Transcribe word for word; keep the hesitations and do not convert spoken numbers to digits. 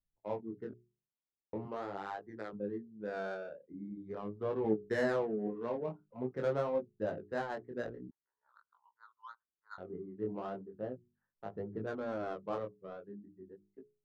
هم كده، هم قاعدين عمالين آه، يهزروا وبتاع ونروح. ممكن انا اقعد ساعة كده ألم، يلموا عندي، فاهم؟ عشان كده انا بعرف الم في ناس كده.